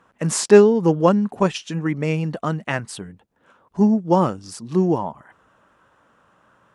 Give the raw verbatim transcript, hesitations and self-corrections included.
And still the one question remained unanswered. Who was Luar?